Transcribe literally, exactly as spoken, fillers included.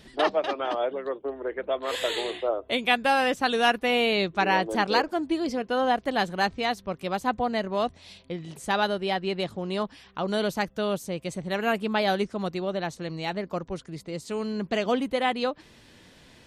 No pasa nada, es la costumbre. ¿Qué tal, Marta? ¿Cómo estás? Encantada de saludarte para Igualmente. charlar contigo y sobre todo darte las gracias porque vas a poner voz el sábado día diez de junio a uno de los actos eh, que se celebran aquí en Valladolid con motivo de la solemnidad del Corpus Christi. Es un pregón literario